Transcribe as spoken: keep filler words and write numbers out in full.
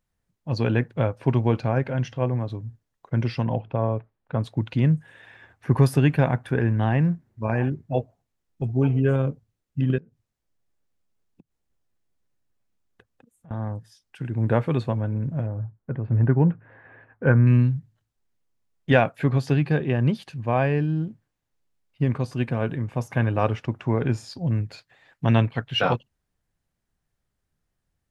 Also Elekt äh, Photovoltaikeinstrahlung, also könnte schon auch da ganz gut gehen. Für Costa Rica aktuell nein, weil auch, obwohl hier viele, ah, Entschuldigung dafür, das war mein äh, etwas im Hintergrund. Ähm, ja, für Costa Rica eher nicht, weil hier in Costa Rica halt eben fast keine Ladestruktur ist und man dann praktisch aus, Ja.